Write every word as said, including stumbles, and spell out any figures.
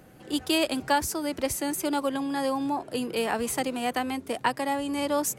y que en caso de presencia de una columna de humo eh, avisar inmediatamente a Carabineros